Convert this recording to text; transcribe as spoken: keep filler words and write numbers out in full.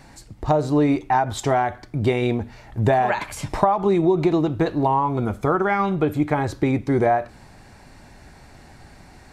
puzzly, abstract game that Correct. probably will get a little bit long in the third round, but if you kind of speed through that,